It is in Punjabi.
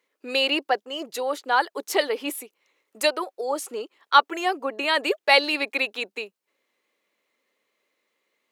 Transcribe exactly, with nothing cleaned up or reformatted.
ਮੇਰੀ ਪਤਨੀ ਜੋਸ਼ ਨਾਲ ਉਛਲ ਰਹੀ ਸੀ ਜਦੋਂ ਉਸ ਨੇ ਆਪਣੀਆਂ ਗੁੱਡੀਆਂ ਦੀ ਪਹਿਲੀ ਵਿਕਰੀ ਕੀਤੀ।